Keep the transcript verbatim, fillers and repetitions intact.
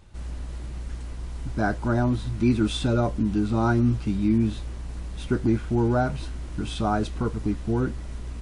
backgrounds. These are set up and designed to use strictly for wraps. They're sized perfectly for it.